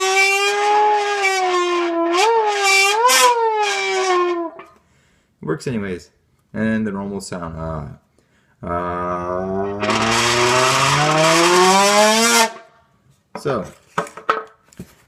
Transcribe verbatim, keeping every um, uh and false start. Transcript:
It works anyways. And the normal sound. Uh, uh, so,